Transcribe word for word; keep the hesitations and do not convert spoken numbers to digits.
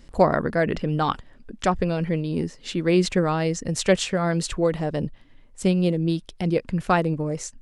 Cora regarded him not, but dropping on her knees, she raised her eyes and stretched her arms toward heaven, saying in a meek and yet confiding voice,